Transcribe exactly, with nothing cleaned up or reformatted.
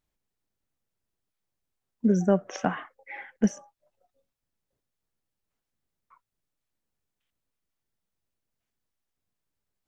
بالظبط صح. بس